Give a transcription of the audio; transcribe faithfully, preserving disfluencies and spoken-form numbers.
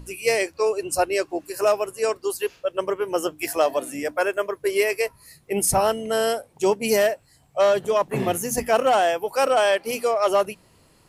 है। एक तो इंसानी हकूक़ की खिलाफ वर्जी है और दूसरे नंबर पे मज़हब की खिलाफ वर्जी है। पहले नंबर पे ये है कि इंसान जो भी है जो अपनी मर्जी से कर रहा है वो कर रहा है, ठीक है, आज़ादी